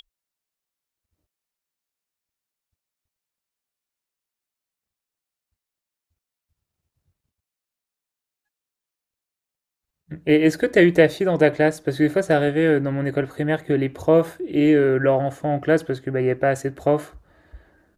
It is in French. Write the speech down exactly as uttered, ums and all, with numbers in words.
Et est-ce que tu as eu ta fille dans ta classe? Parce que des fois, ça arrivait euh, dans mon école primaire que les profs aient euh, leur enfant en classe parce que bah, il n'y avait pas assez de profs.